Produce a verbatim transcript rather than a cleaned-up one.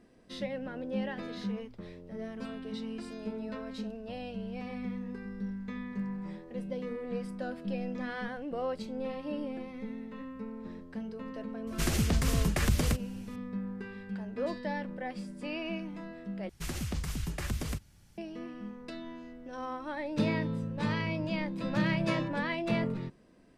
Мама не разрешит, на дороге жизни не очень не. Раздаю листовки на обочине. Кондуктор поймал на полпути. Кондуктор, прости, но нет, монет, монет, монет.